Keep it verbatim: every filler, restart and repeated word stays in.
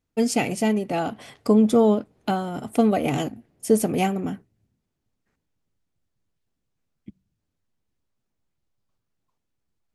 分享一下你的工作呃氛围啊是怎么样的吗？